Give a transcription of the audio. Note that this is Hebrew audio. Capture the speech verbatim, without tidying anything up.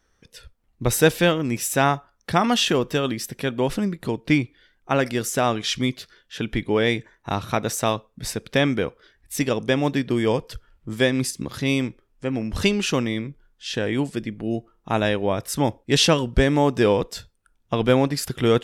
בספר ניסה כמה שיותר להסתכל באופן ביקורתי על הגרסה הרשמית של פיגועי ה-אחד עשר בספטמבר. הציג הרבה מאוד עדויות ומסמכים ומומחים שונים שהיו ודיברו על האירוע עצמו. יש הרבה מאוד דעות, הרבה מאוד הסתכלויות